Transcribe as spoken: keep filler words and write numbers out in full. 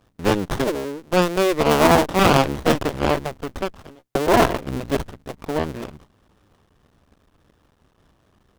then two, they may that at all times they could have the protection of the law in the District of Columbia.